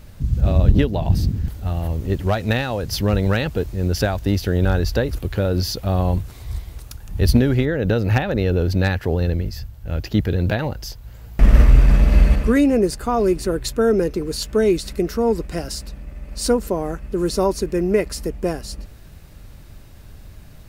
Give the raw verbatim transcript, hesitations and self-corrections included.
uh, yield loss. Uh, it, right now it's running rampant in the southeastern United States because um, it's new here and it doesn't have any of those natural enemies uh, to keep it in balance. Green and his colleagues are experimenting with sprays to control the pest. So far, the results have been mixed at best.